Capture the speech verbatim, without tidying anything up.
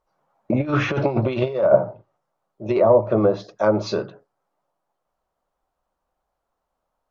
"You shouldn't be here," the alchemist answered.